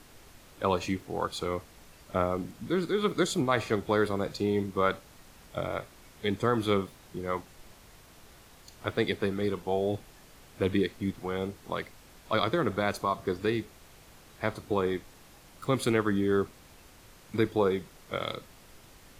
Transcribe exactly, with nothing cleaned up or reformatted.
L S U for. So um, there's there's a, there's some nice young players on that team, but uh, in terms of, you know, I think if they made a bowl, that'd be a huge win. Like, like they're in a bad spot because they have to play Clemson every year. They play uh,